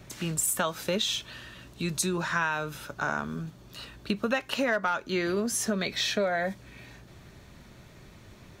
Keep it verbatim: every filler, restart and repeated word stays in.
being selfish. You do have um, people that care about you, so make sure